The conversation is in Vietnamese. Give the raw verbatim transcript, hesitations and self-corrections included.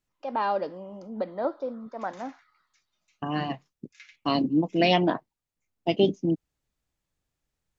cái bao đựng bình nước cho, cho mình á. À, à mắc len ạ. À. Cái